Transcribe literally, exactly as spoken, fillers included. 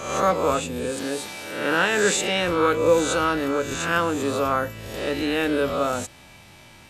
business, and I understand what goes on and what the challenges are at the end of uh,